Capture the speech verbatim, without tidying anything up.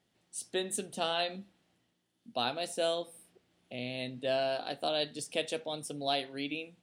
spend some time by myself, and uh, I thought I'd just catch up on some light reading.